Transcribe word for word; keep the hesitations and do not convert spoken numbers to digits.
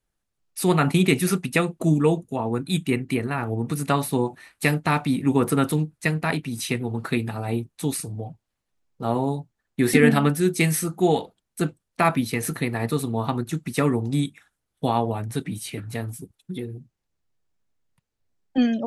说难听一点，就是比较孤陋寡闻一点点啦。我们不知道说这样大笔，如果真的中这样大一笔钱，我们可以拿来做什么？然后有些人他们嗯就是见识过这大笔钱是可以拿来做什么，他们就比较容易花完这笔钱，这样子，我觉得，嗯，